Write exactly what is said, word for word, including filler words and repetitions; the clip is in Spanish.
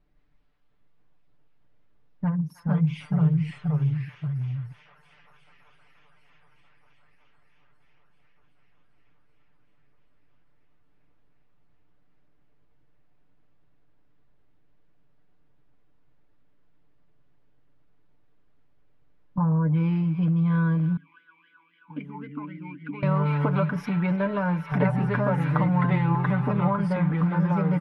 Oye, genial. Creo, por lo que estoy viendo en las gráficas, como de Wonder, no sé si le